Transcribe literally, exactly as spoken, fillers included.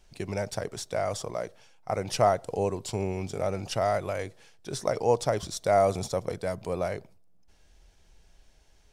give me that type of style. So, like, I done tried the auto-tunes, and I done tried, like, just, like, all types of styles and stuff like that. But, like,